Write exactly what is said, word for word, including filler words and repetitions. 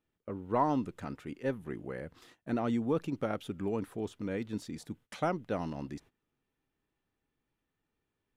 around the country, everywhere? And are you working perhaps with law enforcement agencies to clamp down on these?